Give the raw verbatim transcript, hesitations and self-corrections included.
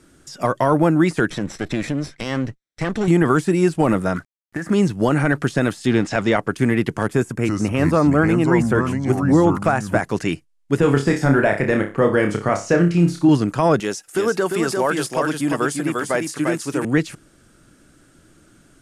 are R one research institutions, and Temple University is one of them. This means one hundred percent of students have the opportunity to participate in hands-on learning and research with world-class faculty. With over six hundred academic programs across seventeen schools and colleges, Philadelphia's largest public university provides students with a rich